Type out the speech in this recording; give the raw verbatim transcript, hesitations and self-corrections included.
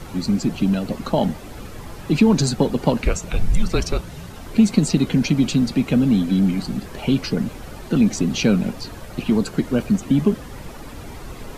musings at gmail dot com. If you want to support the podcast and newsletter, please consider contributing to become an E V Musings patron. The link's in the show notes. If you want a quick reference ebook,